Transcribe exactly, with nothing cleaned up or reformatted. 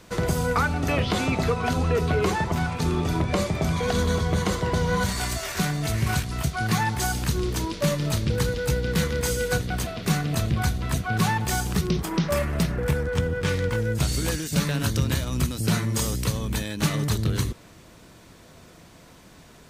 Undersea community.魚とネオンのサンゴ透明な音と